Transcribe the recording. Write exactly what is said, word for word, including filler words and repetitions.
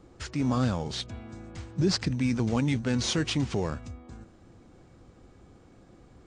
fifty miles. This could be the one you've been searching for.